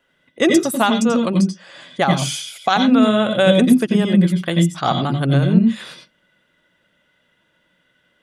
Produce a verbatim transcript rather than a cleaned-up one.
interessante und ja, spannende, äh, inspirierende Gesprächspartnerinnen.